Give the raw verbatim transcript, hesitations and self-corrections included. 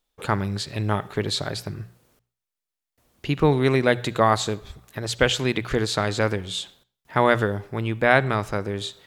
shortcomings and not criticize them. People really like to gossip, and especially to criticize others. However, when you badmouth others,